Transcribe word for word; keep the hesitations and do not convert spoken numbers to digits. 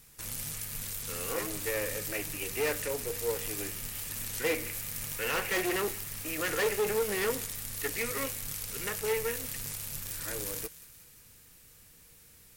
Oh. And uh, it might be a day or two before she was big. But I'll tell you now, he went right away down now, to Butyl, and that's where he went. I would.